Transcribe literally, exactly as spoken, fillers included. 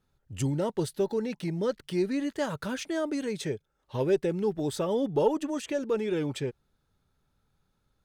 જૂના પુસ્તકોની કિંમત કેવી રીતે આકાશને આંબી રહી છે! હવે તેમનું પોસાવું બહુ જ મુશ્કેલ બની રહ્યું છે.